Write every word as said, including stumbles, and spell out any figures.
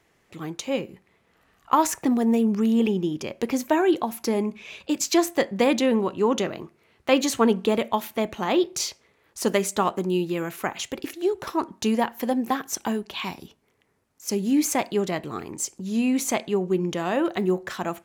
Line two, ask them when they really need it, because very often it's just that they're doing what you're doing. They just want to get it off their plate, so they start the new year afresh. But if you can't do that for them, that's okay. So you set your deadlines, you set your window and your cutoff